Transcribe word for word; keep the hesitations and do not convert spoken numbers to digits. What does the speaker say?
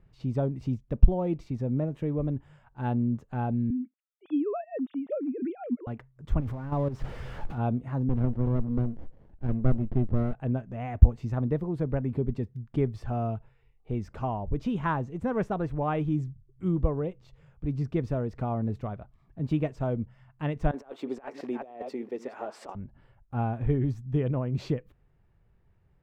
she's only, she's deployed, she's a military woman, and um, she's only going to be home like twenty-four hours. Um, hasn't been home for eleven months. And Bradley Cooper, and at the airport, she's having difficulty. So Bradley Cooper just gives her his car, which he has. It's never established why he's uber rich, but he just gives her his car and his driver. And she gets home, and it turns out she was actually there to visit her son, uh, who's the annoying ship.